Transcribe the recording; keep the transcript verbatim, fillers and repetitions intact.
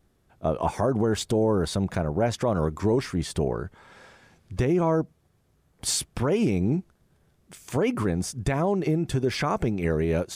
a, a hardware store or some kind of restaurant or a grocery store, they are spraying fragrance down into the shopping area